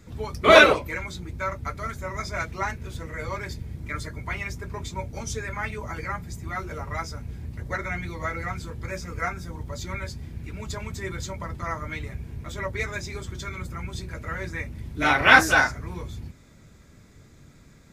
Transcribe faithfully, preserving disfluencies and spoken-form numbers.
Bueno. Queremos invitar a toda nuestra raza de Atlanta y los alrededores que nos acompañen este próximo once de mayo al gran festival de la raza. Recuerden, amigos, va a haber grandes sorpresas, grandes agrupaciones y mucha, mucha diversión para toda la familia. No se lo pierdan, sigo escuchando nuestra música a través de La Raza. Saludos.